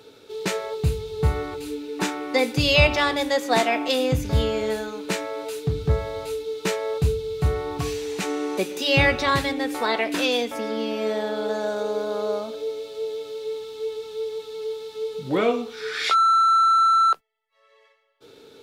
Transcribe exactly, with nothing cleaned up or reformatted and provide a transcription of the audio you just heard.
The Dear John in this letter is you. The Dear John in this letter is you. Well,